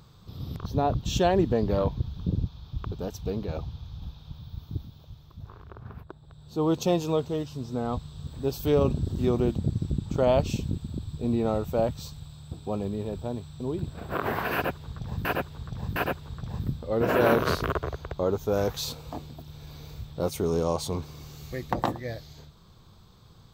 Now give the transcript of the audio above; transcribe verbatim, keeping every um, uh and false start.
It's not shiny bingo, but that's bingo. So we're changing locations now. This field yielded trash, Indian artifacts, one Indian head penny, and wheat. Artifacts, artifacts. That's really awesome. Wait, don't forget.